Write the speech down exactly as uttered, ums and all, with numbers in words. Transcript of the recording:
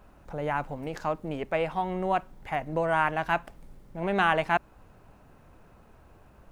ภรรยาผมนี่เขาหนีไปห้องนวดแผนโบราณแล้วครับยังไม่มาเลยครับ